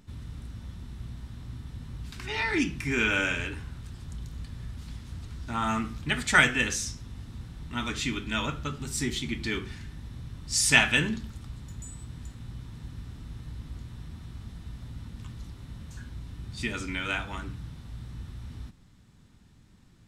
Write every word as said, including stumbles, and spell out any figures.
Very good. Um, never tried this. Not like she would know it, but let's see if she could do seven. She doesn't know that one.